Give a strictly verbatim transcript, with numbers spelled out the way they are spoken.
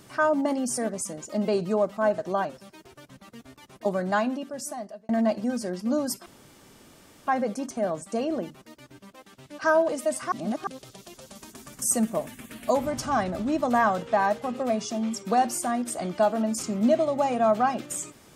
How many services invade your private life? Over ninety percent of internet users lose private details daily. How is this happening? Simple. Over time, we've allowed bad corporations, websites, and governments to nibble away at our rights.